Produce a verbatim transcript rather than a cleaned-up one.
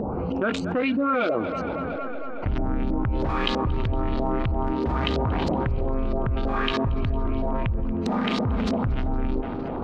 Just stay there.